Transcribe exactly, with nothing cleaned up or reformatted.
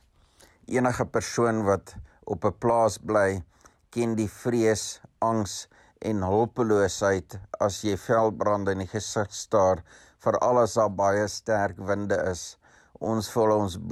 Enige persoon wat op 'n plaas bly, ken die vrees, angs en hulpeloosheid as jy veldbrande in die gesig staar, veral as daar baie sterk winde is. Ons voel ons